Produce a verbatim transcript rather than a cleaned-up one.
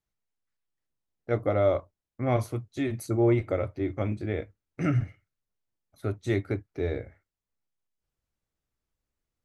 だから、まあそっち都合いいからっていう感じで、そっちへ食って、